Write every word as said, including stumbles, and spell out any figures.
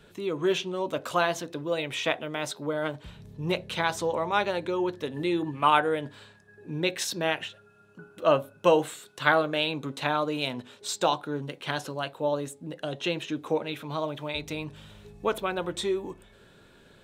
The original, the classic, the William Shatner mask wearing Nick Castle, or am I gonna go with the new modern mix match of both Tyler Mane brutality and stalker Nick Castle-like qualities, uh, James Drew Courtney from Halloween twenty eighteen? What's my number two?